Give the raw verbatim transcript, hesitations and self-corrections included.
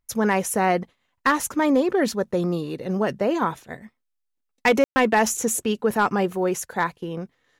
That's when I said, "Ask my neighbors what they need and what they offer." I did my best to speak without my voice cracking,